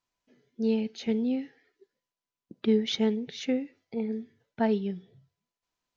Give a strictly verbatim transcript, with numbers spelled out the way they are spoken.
Nhẹ chân như, điệu sân sư én bay dựng